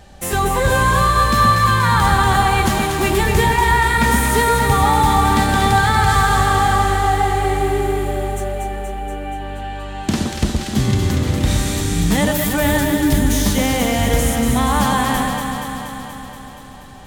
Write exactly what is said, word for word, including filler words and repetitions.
Met a friend who shared a smile.